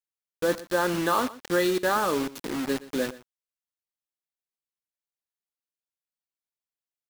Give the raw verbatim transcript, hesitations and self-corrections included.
but are not grayed out in this list.